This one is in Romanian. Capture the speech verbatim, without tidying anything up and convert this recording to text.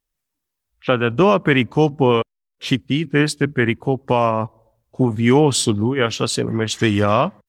Cea de-a doua pericopă citită este pericopa cuviosului, așa se numește ea,